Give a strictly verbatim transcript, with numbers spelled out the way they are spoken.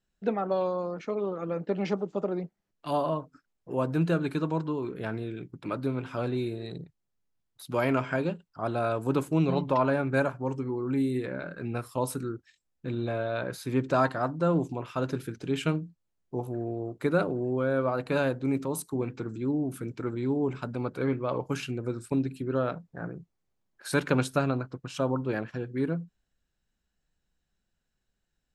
قدم على شغل على انترنشيب الفترة دي. اه اه. وقدمت قبل كده برضو، يعني كنت مقدم من حوالي اسبوعين او حاجه على فودافون. مم. ردوا عليا امبارح برضو بيقولوا لي آه، ان خلاص ال ال- السي في بتاعك عدى وفي مرحله الفلتريشن وكده، وبعد كده هيدوني تاسك وانترفيو، وفي انترفيو لحد ما اتقبل بقى واخش. ان فودافون دي كبيره يعني، شركه مش سهله انك تخشها برضو، يعني حاجه كبيره.